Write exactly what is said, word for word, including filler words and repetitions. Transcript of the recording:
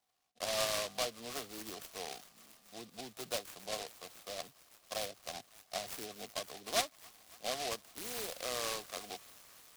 э, Байден уже заявил, что будет, будет и дальше бороться с э, проектом э, «Северный поток-два». Вот, и э, как бы